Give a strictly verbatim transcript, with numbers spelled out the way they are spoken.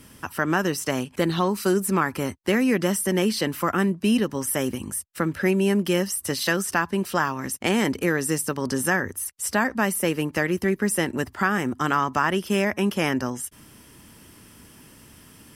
For Mother's Day, then Whole Foods Market. They're your destination for unbeatable savings. From premium gifts to show-stopping flowers and irresistible desserts. Start by saving thirty-three percent with Prime on all body care and candles.